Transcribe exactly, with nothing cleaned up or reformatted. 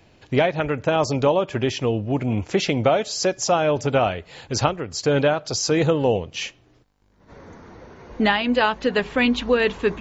The eight hundred thousand dollars traditional wooden fishing boat set sail today as hundreds turned out to see her launch. Named after the French word for